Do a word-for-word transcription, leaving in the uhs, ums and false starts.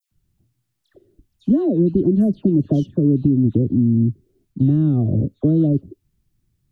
Yeah, it would be interesting if that show would be written now, or like